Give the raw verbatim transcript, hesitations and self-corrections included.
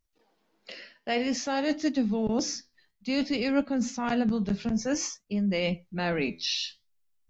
They decided to divorce due to irreconcilable differences in their marriage.